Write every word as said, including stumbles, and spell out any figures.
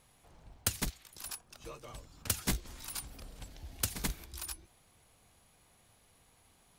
Shut down.